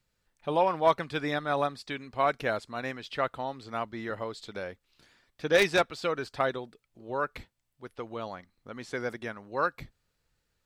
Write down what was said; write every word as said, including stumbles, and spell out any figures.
Hello and welcome to the M L M Student Podcast. My name is Chuck Holmes and I'll be your host today. Today's episode is titled Work with the Willing. Let me say that again. Work